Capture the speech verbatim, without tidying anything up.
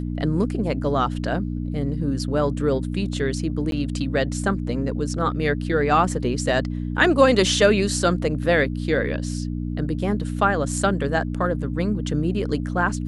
and looking at Galofta, in whose well-drilled features he believed he read something that was not mere curiosity, said, "I'm going to show you something very curious," and began to file asunder that part of the ring which immediately clasped